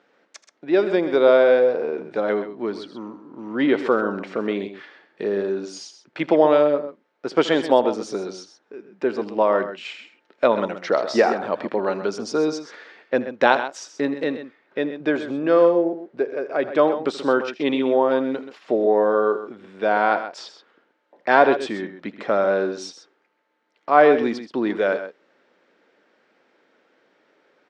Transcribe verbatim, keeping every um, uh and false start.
the other thing that I that I was reaffirmed for me is people want to, especially in small businesses, there's a large element of trust yeah. in how people run businesses, and that's in in. And there's no, I don't besmirch anyone for that attitude, because I at least believe that